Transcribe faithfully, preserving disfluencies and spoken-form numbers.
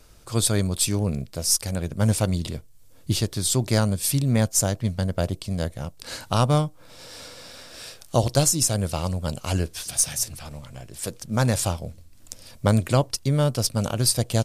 größere Emotionen, das ist keine Rede. Meine Familie. Ich hätte so gerne viel mehr Zeit mit meinen beiden Kindern gehabt. Aber auch das ist eine Warnung an alle. Was heißt eine Warnung an alle? Meine Erfahrung. Man glaubt immer, dass man alles verkehrt